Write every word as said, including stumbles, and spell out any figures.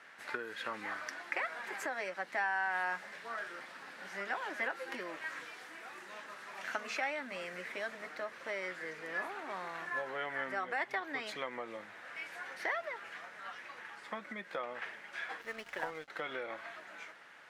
שם. כן, אתה צריך, אתה... זה לא, זה לא בדיוק. חמישה ימים לחיות בתוך זה, זה לא... זה הרבה יותר נעים. חוץ למלון. בסדר. זאת מיטה. ומקלע. או מתקלח.